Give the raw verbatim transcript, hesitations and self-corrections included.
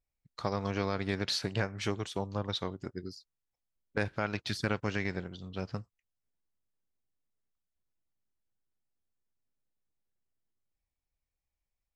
Kalan hocalar gelirse, gelmiş olursa onlarla sohbet ederiz. Rehberlikçi Serap Hoca gelir bizim zaten.